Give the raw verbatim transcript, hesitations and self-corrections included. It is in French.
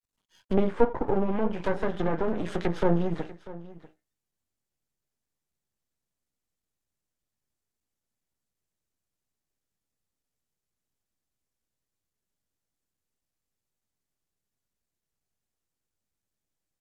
Mais il faut qu'au moment du passage de la donne, il faut qu'elle soit vide.